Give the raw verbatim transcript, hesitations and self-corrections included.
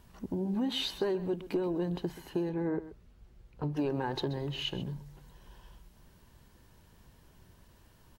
wish they would go into theater of the imagination.